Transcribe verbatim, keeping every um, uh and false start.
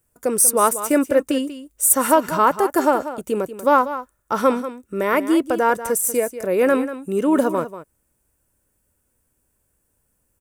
अस्माकं स्वास्थ्यं प्रति सः घातकः इति मत्वा अहं म्यागीपदार्थस्य क्रयणं निरूढवान्।